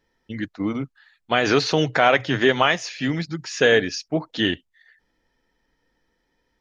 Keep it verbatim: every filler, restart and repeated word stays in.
e tudo, mas eu sou um cara que vê mais filmes do que séries. Por quê?